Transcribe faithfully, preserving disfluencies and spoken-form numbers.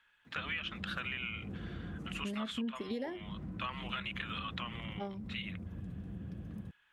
قوي عشان تخلي الصوص نفسه طعمه تقيلة؟ طعمه غني كده، طعمه اه تقيل.